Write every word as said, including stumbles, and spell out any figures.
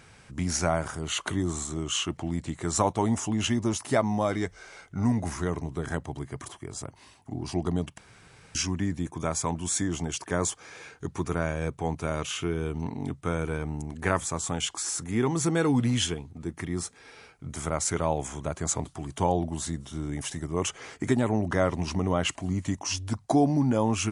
bizarras crises políticas autoinfligidas de que há memória num governo da República Portuguesa. O julgamento jurídico da ação do S I S, neste caso, poderá apontar para graves ações que se seguiram, mas a mera origem da crise deverá ser alvo da atenção de politólogos e de investigadores e ganhar um lugar nos manuais políticos de como não gerir